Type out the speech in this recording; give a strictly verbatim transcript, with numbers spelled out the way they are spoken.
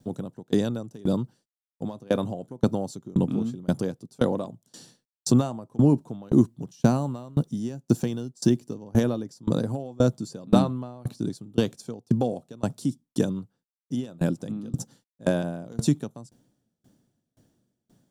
och kunna plocka igen den tiden. Om man redan har plockat några sekunder på mm. kilometer ett och två där. Så när man kommer upp kommer man upp mot kärnan. Jättefin utsikt över hela liksom, havet. Du ser Danmark. Du liksom direkt får tillbaka den här kicken igen helt enkelt. Mm. Eh, jag tycker att man ska